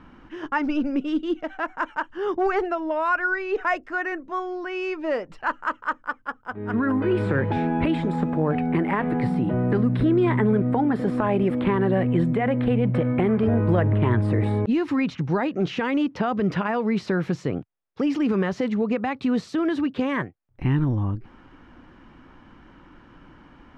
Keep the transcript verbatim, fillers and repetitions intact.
I mean me, win the lottery. I couldn't believe it. Through research, patient support, and advocacy, the Leukemia and Lymphoma Society of Canada is dedicated to ending blood cancers. You've reached bright and shiny tub and tile resurfacing. Please leave a message. We'll get back to you as soon as we can. Analog.